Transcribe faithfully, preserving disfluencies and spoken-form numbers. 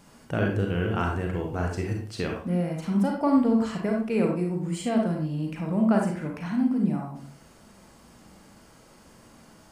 딸들을 아내로 맞이했죠. 네, 장자권도 가볍게 여기고 무시하더니 결혼까지 그렇게 하는군요.